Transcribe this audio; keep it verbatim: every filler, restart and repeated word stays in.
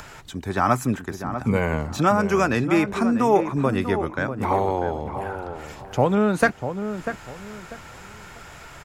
좀 되지 않았으면 좋겠습니다. 네. 지난 한 주간 네. 엔비에이 판도 엔비에이 한번 얘기해 볼까요? 저는 색 저는 색 저는 색